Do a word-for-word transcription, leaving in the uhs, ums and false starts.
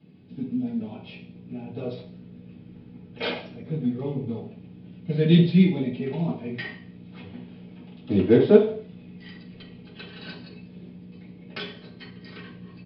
Looking like Notch. Yeah, it does. I could be wrong though, because I didn't see it when it came on. I... Can you fix it?